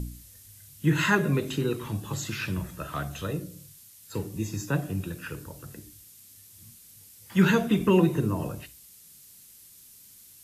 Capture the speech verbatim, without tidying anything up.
You have the material composition of the hard drive. So this is the intellectual property. You have people with the knowledge.